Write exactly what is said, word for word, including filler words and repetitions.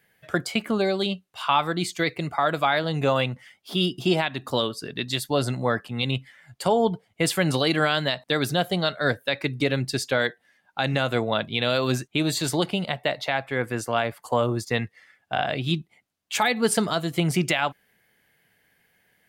particularly poverty-stricken part of Ireland going, he he had to close it. It just wasn't working. And he told his friends later on that there was nothing on earth that could get him to start another one. You know, it was he was just looking at that chapter of his life closed, and uh, he tried with some other things. He dabbled.